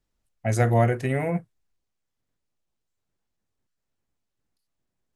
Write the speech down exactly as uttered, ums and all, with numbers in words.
Mas agora eu tenho.